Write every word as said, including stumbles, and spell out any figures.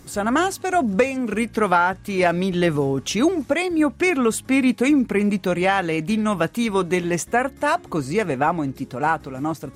Sana Maspero, ben ritrovati a Mille Voci. Un premio per lo spirito imprenditoriale ed innovativo delle start-up, così avevamo intitolato la nostra